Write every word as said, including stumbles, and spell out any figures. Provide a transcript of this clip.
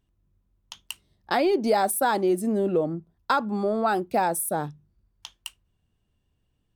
Anyị dị asaa n'ezinụlọ m, abụ m nwa nke asaa.